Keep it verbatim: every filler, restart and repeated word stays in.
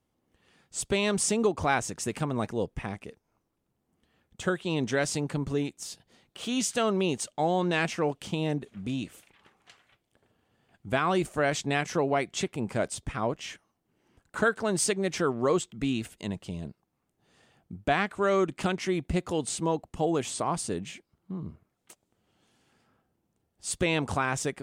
Spam single classics. They come in like a little packet. Turkey and dressing completes. Keystone Meats, all natural canned beef. Valley Fresh natural white chicken cuts pouch. Kirkland Signature roast beef in a can. Backroad Country pickled smoked Polish sausage. Hmm. Spam Classic